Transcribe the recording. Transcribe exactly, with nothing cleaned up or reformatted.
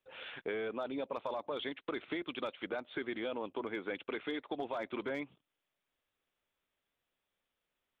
É, na linha para falar com a gente, prefeito de Natividade, Severiano Antônio Rezende. Prefeito, como vai? Tudo bem?